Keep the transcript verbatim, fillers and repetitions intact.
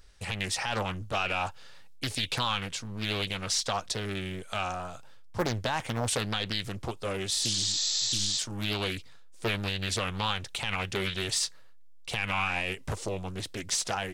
hang his hat on, but uh, if he can't, it's really going to start to uh, put him back, and also maybe even put those things really firmly in his own mind. Can I do this? Can I perform on this big stage?